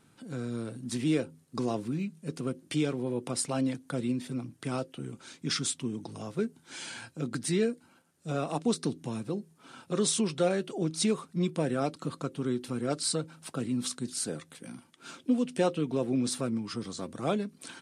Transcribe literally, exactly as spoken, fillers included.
э, две главы этого первого послания к Коринфянам, пятую и шестую главы, где э, апостол Павел рассуждает о тех непорядках, которые творятся в Коринфской церкви. Ну вот пятую главу мы с вами уже разобрали.